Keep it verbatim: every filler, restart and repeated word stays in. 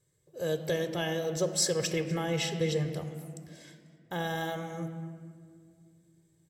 uh, está a desobedecer aos tribunais desde então. Um,